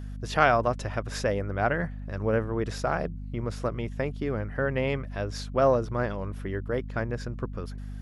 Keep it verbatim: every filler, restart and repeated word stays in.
The child ought to have a say in the matter, and whatever we decide, you must let me thank you in her name as well as my own for your great kindness in proposing.